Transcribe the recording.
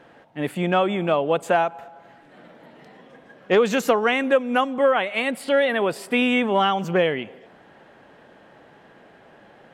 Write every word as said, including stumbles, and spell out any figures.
And if you know, you know. WhatsApp. It was just a random number. I answered, and it was Steve Lounsbury.